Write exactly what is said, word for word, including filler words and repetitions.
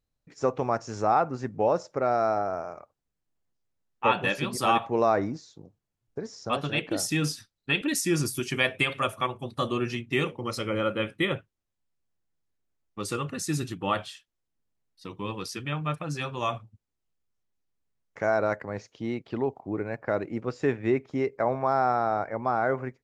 automatizados e bots pra, pra ah, deve usar. manipular isso. Interessante, Mas tu nem né, precisa. Nem precisa. Se tu tiver tempo pra ficar no computador o dia inteiro, como essa galera deve ter, você não precisa de bot. Socorro, você mesmo vai fazendo lá. Caraca, mas que, que loucura, né, cara? E você vê que é uma, é uma árvore que